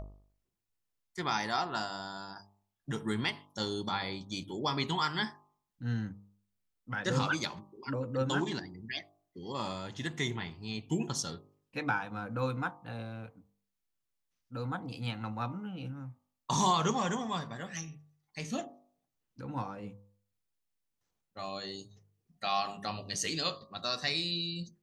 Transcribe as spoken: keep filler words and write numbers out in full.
Cái bài đó là được remake từ bài Dì Tủa Qua Mi Tuấn Anh á. Ừ. Bài kết hợp với giọng của anh đôi, đôi Túi là giọng rap của uh, Chidaki mày nghe cuốn thật sự. Cái bài mà đôi mắt uh, đôi mắt nhẹ nhàng nồng ấm đó vậy không? Ờ đúng rồi đúng rồi, bài đó hay hay phết. Đúng rồi. Rồi còn còn một nghệ sĩ nữa mà tao thấy